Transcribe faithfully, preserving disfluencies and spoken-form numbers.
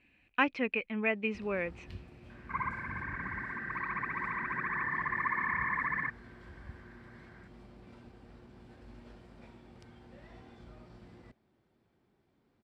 I took it and read these words.